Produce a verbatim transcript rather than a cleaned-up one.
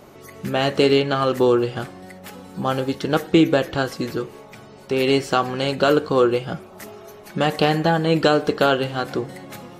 मैं तेरे नाल बोल रहा, मन विच नप्पी बैठा सी जो तेरे सामने गल खोल रहा। मैं कहंदा नहीं गलत कर रहा तू,